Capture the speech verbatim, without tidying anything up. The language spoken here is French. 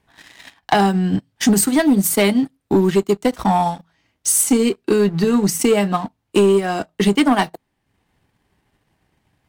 Euh, je me souviens d'une scène où j'étais peut-être en C E deux ou C M un et euh, j'étais dans la